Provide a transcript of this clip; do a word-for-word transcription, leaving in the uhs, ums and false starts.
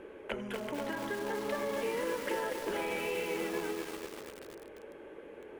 You got me.